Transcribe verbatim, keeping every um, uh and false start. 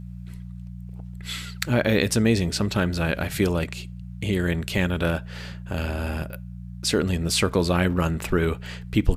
Uh, it's amazing. Sometimes I, I feel like here in Canada, uh, certainly in the circles I run through, people